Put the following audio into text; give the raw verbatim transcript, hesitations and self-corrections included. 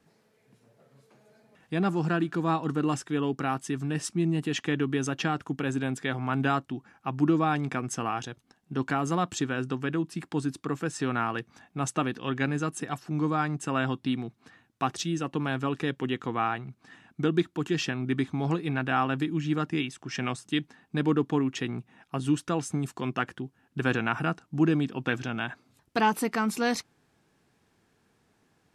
Jana Vohralíková odvedla skvělou práci v nesmírně těžké době začátku prezidentského mandátu a budování kanceláře. Dokázala přivést do vedoucích pozic profesionály, nastavit organizaci a fungování celého týmu. Patří za to mé velké poděkování. Byl bych potěšen, kdybych mohl i nadále využívat její zkušenosti nebo doporučení a zůstal s ní v kontaktu. Dveře na Hrad bude mít otevřené. Práce kancléř